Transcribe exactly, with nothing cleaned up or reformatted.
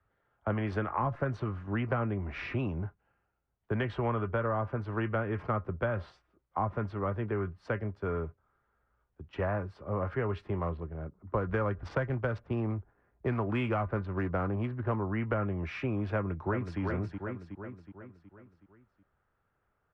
I mean, he's an offensive rebounding machine. The Knicks are one of the better offensive rebound, if not the best offensive. I think they were second to the Jazz. Oh, I forget which team I was looking at, but they're like the second best team in the league offensive rebounding. He's become a rebounding machine. He's having a great season.